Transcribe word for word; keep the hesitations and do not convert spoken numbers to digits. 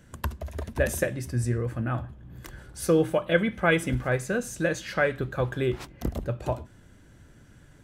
Let's set this to zero for now. So for every price in prices, let's try to calculate the pot.